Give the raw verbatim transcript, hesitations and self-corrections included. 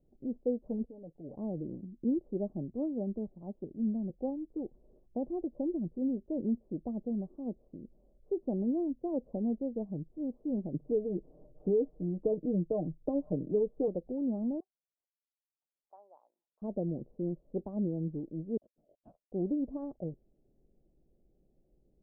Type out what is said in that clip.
一飞冲天的谷爱凌引起了很多人对滑雪运动的关注，而她的成长经历更引起大众的好奇，是怎么样造成了这个很自信、很自律、学习跟运动都很优秀的姑娘呢？当然，她的母亲十八年如一日鼓励她，哎，